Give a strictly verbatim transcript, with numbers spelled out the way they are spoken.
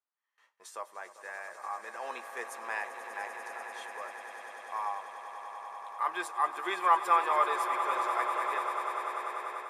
and stuff like that. Um, it only fits Mac, Macintosh, but um, I'm just, I'm the reason why I'm telling y'all this because I, I get.